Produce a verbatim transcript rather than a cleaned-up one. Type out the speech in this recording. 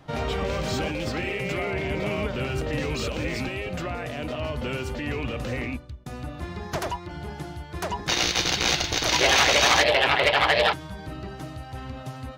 Some stay dry and others feel the pain. Some stay dry and others feel the pain.